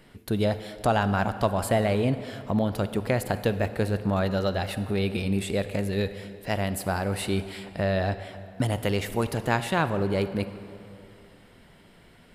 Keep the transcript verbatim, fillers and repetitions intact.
Ugye talán már a tavasz elején, ha mondhatjuk ezt, hát többek között majd az adásunk végén is érkező ferencvárosi uh, menetelés folytatásával, ugye itt még